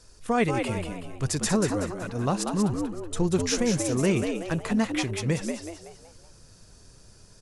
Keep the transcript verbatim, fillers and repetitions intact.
Friday came, but a telegram at the last moment told of trains delayed and connections missed.